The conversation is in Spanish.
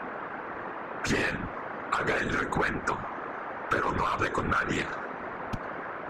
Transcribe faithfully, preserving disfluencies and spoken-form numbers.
Bien, haga el recuento, pero no hable con nadie.